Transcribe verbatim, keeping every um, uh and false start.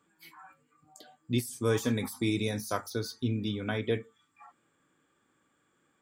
This version experienced success in the United